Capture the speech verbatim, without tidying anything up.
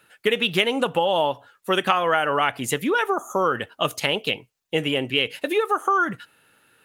going to be getting the ball for the Colorado Rockies. Have you ever heard of tanking in the N B A? Have you ever heard